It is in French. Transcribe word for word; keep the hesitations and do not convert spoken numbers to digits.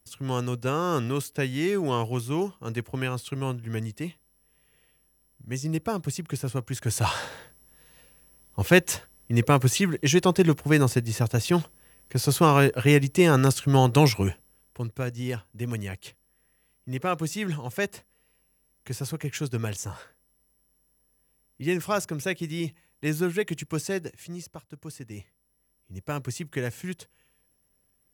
Instrument anodin, un os taillé ou un roseau, un des premiers instruments de l'humanité. Mais il n'est pas impossible que ça soit plus que ça. En fait, il n'est pas impossible, et je vais tenter de le prouver dans cette dissertation, que ce soit en ré- réalité un instrument dangereux, pour ne pas dire démoniaque. Il n'est pas impossible, en fait, que ça soit quelque chose de malsain. Il y a une phrase comme ça qui dit « Les objets que tu possèdes finissent par te posséder ». Il n'est pas impossible que la flûte